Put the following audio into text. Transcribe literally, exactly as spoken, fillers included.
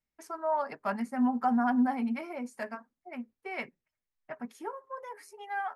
その、やっぱね、専門家の案内で従って行って、やっぱ気温もね、不思議な